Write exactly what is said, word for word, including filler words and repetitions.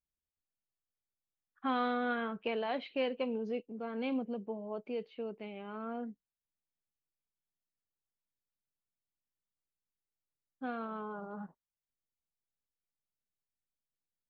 हाँ, कैलाश खेर के म्यूजिक गाने मतलब बहुत ही अच्छे होते हैं यार। हाँ।